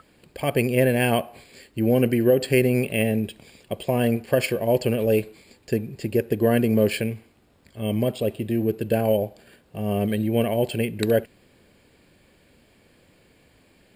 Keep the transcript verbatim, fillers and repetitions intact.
popping in and out. You want to be rotating and applying pressure alternately to, to get the grinding motion, uh, much like you do with the dowel, um, and you want to alternate direct.